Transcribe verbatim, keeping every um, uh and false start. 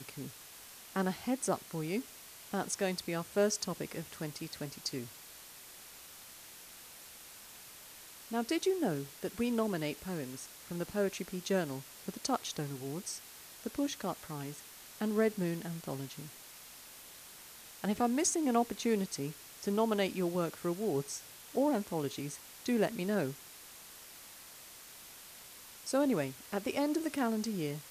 coup. And a heads up for you, that's going to be our first topic of twenty twenty-two. Now, did you know that we nominate poems from the Poetry Pea Journal for the Touchstone Awards, the Pushcart Prize and Red Moon Anthology? And if I'm missing an opportunity to nominate your work for awards or anthologies, do let me know. So anyway, at the end of the calendar year,